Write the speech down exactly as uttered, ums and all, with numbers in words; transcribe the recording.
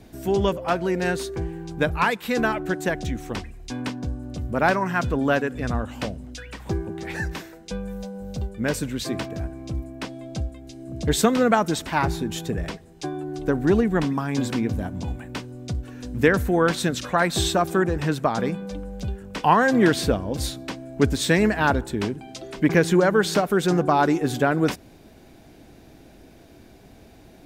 full of ugliness that I cannot protect you from. But I don't have to let it in our home. Okay. Message received, Dad. There's something about this passage today that really reminds me of that moment. Therefore, since Christ suffered in his body, arm yourselves with the same attitude, because whoever suffers in the body is done with